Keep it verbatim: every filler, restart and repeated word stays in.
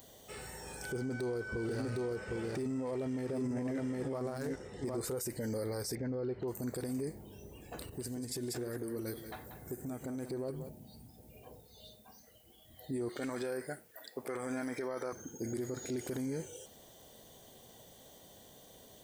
इसमें दो ऐप हो गया, दो ऐप हो गया। तीन वाला मेरा मेरा मेरा वाला है, ये दूसरा सेकंड वाला है। सेकंड वाले को ओपन करेंगे, इसमें नीचे लिख रहा है डबल ऐप। इतना करने के बाद ये ओपन हो जाएगा। ओपन हो जाने के बाद आप एग्री पर क्लिक करेंगे।